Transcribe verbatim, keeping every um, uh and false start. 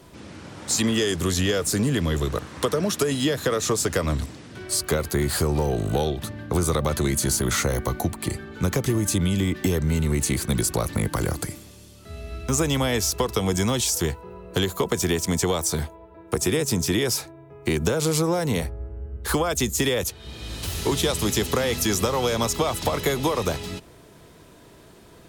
Семья и друзья оценили мой выбор, потому что я хорошо сэкономил. С картой Hello World вы зарабатываете, совершая покупки, накапливаете мили и обмениваете их на бесплатные полеты. Занимаясь спортом в одиночестве, легко потерять мотивацию, потерять интерес и даже желание. Хватит терять! Участвуйте в проекте «Здоровая Москва» в парках города.